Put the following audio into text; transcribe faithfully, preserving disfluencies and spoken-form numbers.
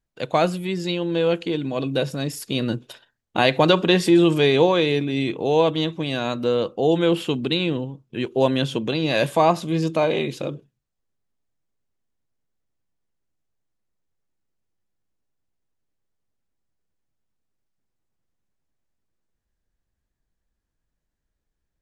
É quase vizinho meu aqui, ele mora dessa na esquina. Aí quando eu preciso ver ou ele, ou a minha cunhada, ou meu sobrinho, e- ou a minha sobrinha, é fácil visitar ele, sabe?